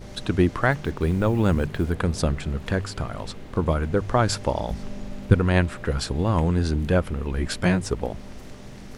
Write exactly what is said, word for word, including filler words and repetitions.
to be practically no limit to the consumption of textiles, provided their price falls. The demand for dress alone is indefinitely expansible.